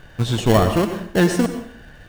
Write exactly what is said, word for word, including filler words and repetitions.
是说啊，说呃，是